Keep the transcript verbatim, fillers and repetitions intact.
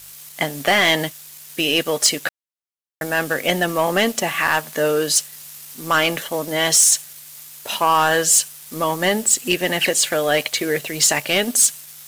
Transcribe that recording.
and then be able to remember in the moment to have those mindfulness pause moments, even if it's for like two or three seconds,